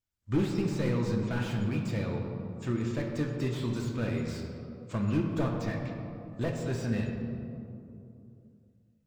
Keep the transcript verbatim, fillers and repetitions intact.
Boosting sales in fashion retail through effective digital displays. From Loop dot tech. Let's listen in.